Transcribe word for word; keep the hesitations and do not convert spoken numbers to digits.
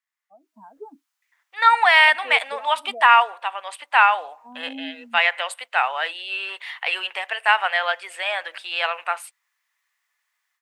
Em casa? Não, é no, no, no hospital, tava no hospital, ah. é, é, vai até o hospital, aí, aí eu interpretava, né, ela dizendo que ela não tava